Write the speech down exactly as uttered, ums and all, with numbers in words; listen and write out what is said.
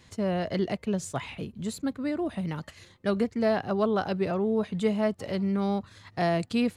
الأكل الصحي، جسمك بيروح هناك. لو قلت له والله أبي أروح جهة إنه آه كيف